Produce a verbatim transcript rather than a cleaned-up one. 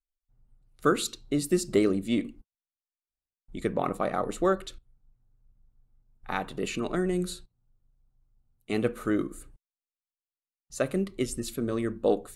First is this daily view. You could modify hours worked, add additional earnings, and approve. Second is this familiar bulk